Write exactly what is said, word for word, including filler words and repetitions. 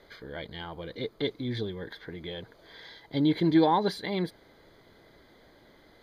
for right now, but it, it usually works pretty good. And you can do all the same